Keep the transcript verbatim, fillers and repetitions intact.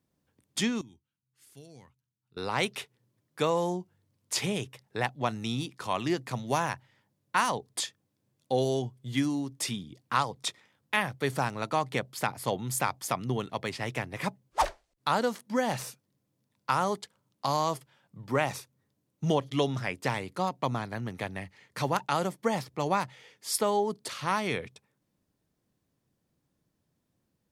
do for like go take และวันนี้ขอเลือกคำว่า out o u t out อ่ะไปฟังแล้วก็เก็บสะสมศัพท์สำนวนเอาไปใช้กันนะครับ out of breath out of breath หมดลมหายใจก็ประมาณนั้นเหมือนกันนะคำว่า out of breath แปลว่า so tired